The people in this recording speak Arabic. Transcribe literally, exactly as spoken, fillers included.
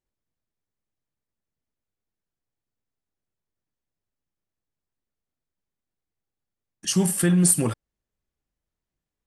شوف فيلم اسمه